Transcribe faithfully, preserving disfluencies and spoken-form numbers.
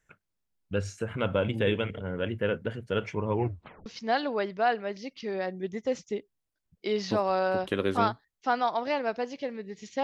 بس احنا بقالي تقريبا انا بقالي تلات داخل ثلاث شهور اهو. Au final, Waiba, elle m'a dit qu'elle me détestait. Et genre, Pour, pour euh, quelle enfin, raison? enfin non, en vrai, elle m'a pas dit qu'elle me détestait.